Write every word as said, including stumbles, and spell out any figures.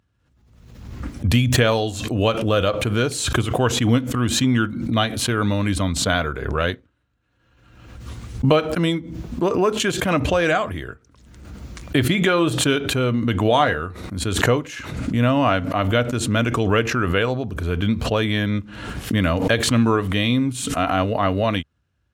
details what led up to this? Because, of course, he went through senior night ceremonies on Saturday, right? But, I mean, let's just kind of play it out here. If he goes to, to McGuire and says, Coach, you know, I've, I've got this medical red shirt available because I didn't play in, you know, X number of games. I, I, I want to